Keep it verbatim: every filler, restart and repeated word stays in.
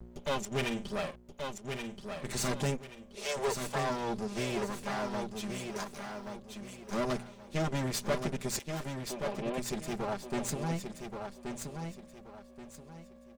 of winning play, of winning play. Because I think he will follow the lead of a guy like Jimmy. Well, like he will be respected because he will be respected because he's able offensively, offensively, offensively.